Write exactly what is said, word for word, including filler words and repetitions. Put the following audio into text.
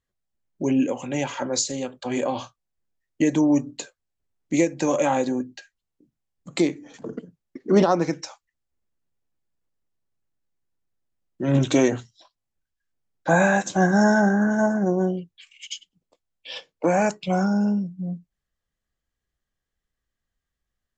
والاغنيه حماسيه بطريقه يا دود، بجد رائعه يا دود. اوكي، مين عندك انت؟ اوكي، باتمان باتمان